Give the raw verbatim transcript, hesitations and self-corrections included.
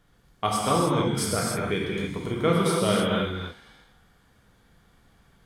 А стал он их, кстати, опять-таки, по приказу Сталина.